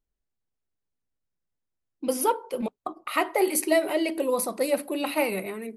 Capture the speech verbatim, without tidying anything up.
بالظبط. ما- حتى الإسلام قال لك الوسطية في كل حاجة، يعني